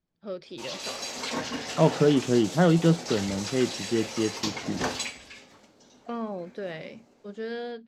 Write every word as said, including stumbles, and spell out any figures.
合体的手。哦，可以可以，它有一个水门可以直接接出去。哦，对，我觉得